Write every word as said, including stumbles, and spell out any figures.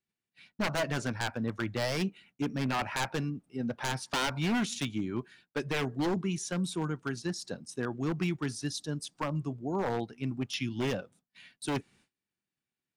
Now, that doesn't happen every day. It may not happen in the past five years to you, but there will be some sort of resistance. There will be resistance from the world in which you live. So if